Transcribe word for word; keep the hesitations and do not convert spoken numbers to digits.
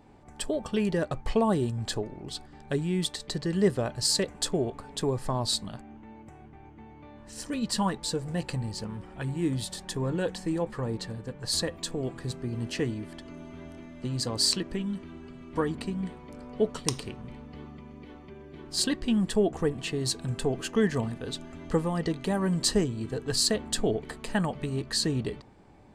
Torque leader applying tools are used to deliver a set torque to a fastener. Three types of mechanism are used to alert the operator that the set torque has been achieved. These are slipping, braking or clicking. Slipping torque wrenches and torque screwdrivers provide a guarantee that the set torque cannot be exceeded.